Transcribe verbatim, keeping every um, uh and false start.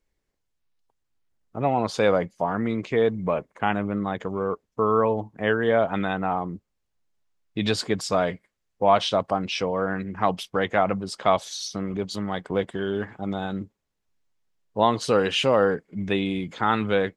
I don't want to say like farming kid, but kind of in like a r rural area. And then um he just gets like washed up on shore and helps break out of his cuffs and gives him like liquor. And then long story short, the convict